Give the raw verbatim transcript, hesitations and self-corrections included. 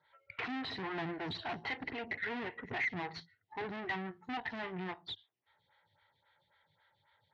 Council members are typically career professionals holding down full-time jobs.